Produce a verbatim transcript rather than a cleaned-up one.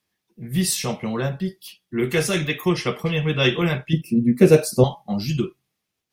Vice-champion olympique, le Kazakh décroche la première médaille olympique du Kazakhstan en judo.